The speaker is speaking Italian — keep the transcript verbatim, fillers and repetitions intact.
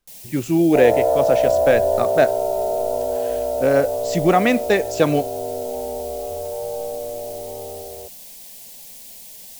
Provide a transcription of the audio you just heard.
chiusure, che cosa ci aspetta? Beh, eh, sicuramente siamo